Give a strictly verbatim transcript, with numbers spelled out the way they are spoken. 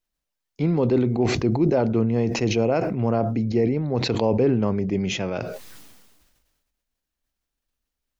این مدل گفتگو در دنیای تجارت مربیگری متقابل نامیده می شود.